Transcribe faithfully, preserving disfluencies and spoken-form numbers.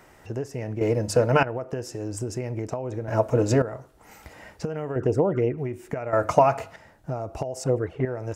to this AND gate, and so no matter what this is, this AND gate's always going to output a zero. So then over at this OR gate, we've got our clock uh, pulse over here on this